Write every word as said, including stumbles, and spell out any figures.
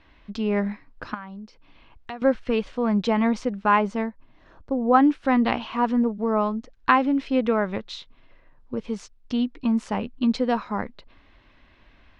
dear, kind, ever faithful and generous adviser, the one friend I have in the world, Ivan Feodorovitch, with his deep insight into the heart,